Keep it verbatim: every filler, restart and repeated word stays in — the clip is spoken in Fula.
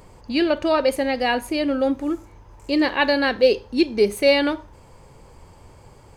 yillotoɓe Sénégal seeno lompul ina adana ɓe yidde seeno